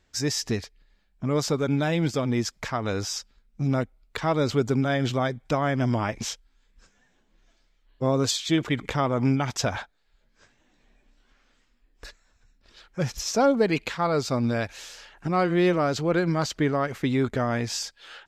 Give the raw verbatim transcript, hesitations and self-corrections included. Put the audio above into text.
existed. And also the names on these colours, you know, colours with the names like Dynamite, or the stupid colour Nutter. There's so many colours on there. And I realised what it must be like for you guys.